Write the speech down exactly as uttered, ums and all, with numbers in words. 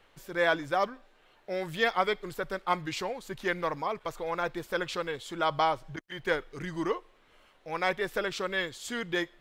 réalisable. On vient avec une certaine ambition, ce qui est normal parce qu'on a été sélectionné sur la base de critères rigoureux. On a été sélectionné sur des